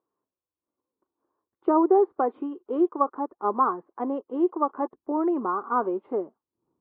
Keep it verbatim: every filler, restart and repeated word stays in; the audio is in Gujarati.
ચૌદસ પછી એક વખત અમાસ અને એક વખત પૂર્ણિમા આવે છે.